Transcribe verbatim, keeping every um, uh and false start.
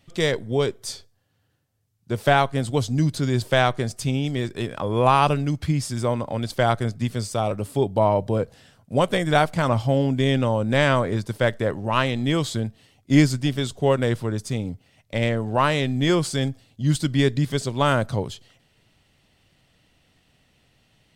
Look at what the Falcons, what's new to this Falcons team is a lot of new pieces on, on this Falcons defensive side of the football. But one thing that I've kind of honed in on now is the fact that Ryan Nielsen is the defensive coordinator for this team. And Ryan Nielsen used to be a defensive line coach.